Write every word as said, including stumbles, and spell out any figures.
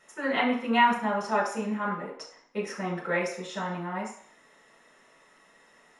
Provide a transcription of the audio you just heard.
"Better than anything else now that I've seen Hamlet," exclaimed Grace with shining eyes.